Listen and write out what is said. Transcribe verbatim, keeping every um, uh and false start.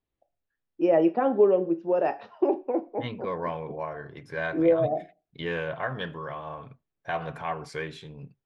Yeah, you can't go wrong with water. Can't go wrong with water. Exactly. I mean, Yeah. yeah, I remember um having a conversation